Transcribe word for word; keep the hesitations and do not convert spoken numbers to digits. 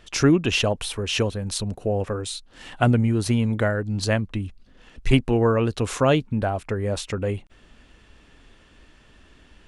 True, the shops were shut in some quarters, and the museum gardens empty. People were a little frightened after yesterday.